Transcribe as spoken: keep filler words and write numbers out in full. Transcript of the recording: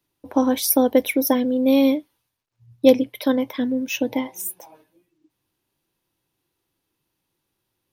پاهاش ثابت رو زمینه یه لیپتون تموم شده است.